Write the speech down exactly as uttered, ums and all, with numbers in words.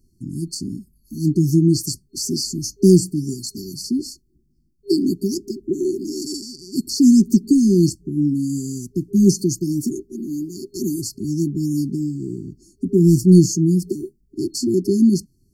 έτσι, αν το δούμε στις, στις σωστές του διαστάσεις, είναι κάτι που είναι εξαιρετικό, ας πούμε. Το κόστος του ανθρώπινου είναι τεράστιο, δεν μπορούμε να το υποβαθμίσουμε αυτό. Έτσι, ότι ένας